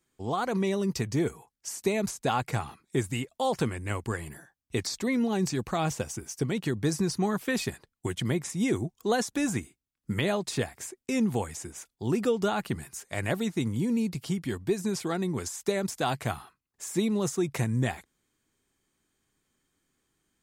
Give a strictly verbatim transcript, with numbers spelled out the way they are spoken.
A lot of mailing to do. Stamps dot com is the ultimate no-brainer. It streamlines your processes to make your business more efficient, which makes you less busy. Mail checks, invoices, legal documents, and everything you need to keep your business running with Stamps dot com. Seamlessly connect.